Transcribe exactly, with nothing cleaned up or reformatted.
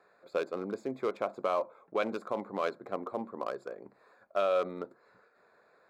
episodes, and I'm listening to your chat about when does compromise become compromising. Um,